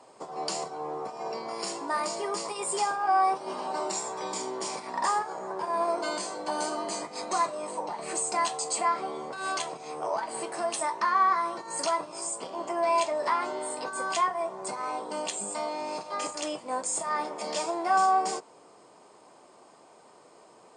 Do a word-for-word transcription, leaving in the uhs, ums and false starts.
My youth is young. Oh, oh, oh. What if, what if we stop to try? What if we close our eyes? What if speeding through red lines into paradise? Cause we've no time for getting old.